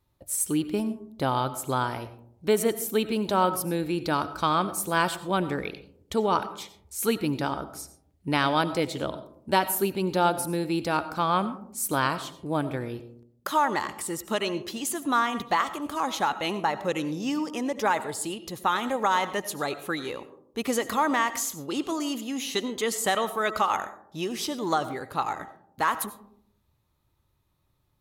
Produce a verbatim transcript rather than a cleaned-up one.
Sleeping Dogs Lie. Visit sleepingdogsmovie.com slash Wondery to watch Sleeping Dogs, now on digital. That's sleepingdogsmovie.com slash Wondery. CarMax is putting peace of mind back in car shopping by putting you in the driver's seat to find a ride that's right for you. Because at CarMax, we believe you shouldn't just settle for a car. You should love your car. That's...